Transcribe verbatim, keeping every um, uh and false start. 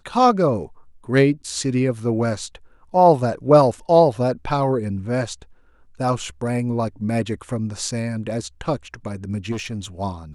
Chicago, great city of the West, all that wealth, all that power invest. Thou sprang like magic from the sand, as touched by the magician's wand.